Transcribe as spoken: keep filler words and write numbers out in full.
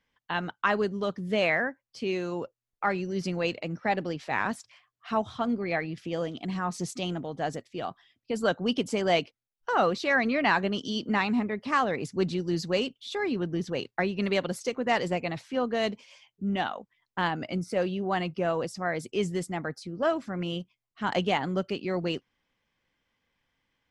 Um, I would look there to, are you losing weight incredibly fast? How hungry are you feeling, and how sustainable does it feel? Because look, we could say like, oh, Sharon, you're now going to eat nine hundred calories. Would you lose weight? Sure, you would lose weight. Are you going to be able to stick with that? Is that going to feel good? No. Um, and so you want to go as far as, is this number too low for me? How, again, look at your weight